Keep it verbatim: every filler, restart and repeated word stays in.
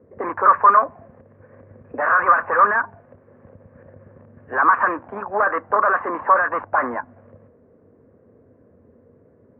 Este micrófono de Radio Barcelona, la más antigua de todas las emisoras de España.